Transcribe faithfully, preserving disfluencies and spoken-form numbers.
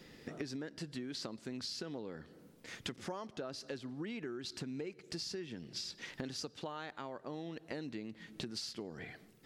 is meant to do something similar, to prompt us as readers to make decisions and to supply our own ending to the story.